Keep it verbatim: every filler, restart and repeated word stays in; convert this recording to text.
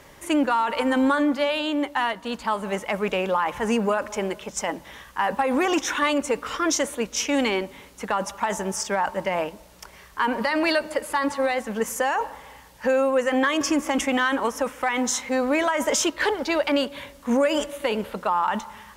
God in the mundane uh, details of his everyday life as he worked in the kitchen, uh, by really trying to consciously tune in to God's presence throughout the day. Um, then we looked at Sainte Thérèse of Lisieux, who was a nineteenth century nun, also French, who realized that she couldn't do any great thing for God